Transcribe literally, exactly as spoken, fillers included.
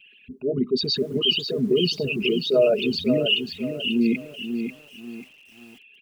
público, esses recursos também estão sujeitos a desvio e